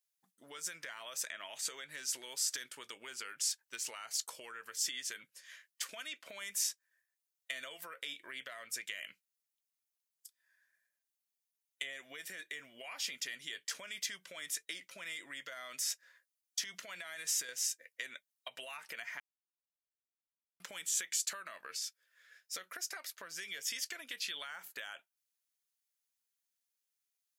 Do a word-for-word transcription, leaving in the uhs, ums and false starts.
was in Dallas and also in his little stint with the Wizards this last quarter of a season, twenty points and over eight rebounds a game. And with his, in Washington, he had twenty-two points, eight point eight rebounds, two point nine assists, and a block and a half, one point six turnovers. So Kristaps Porzingis, he's going to get you laughed at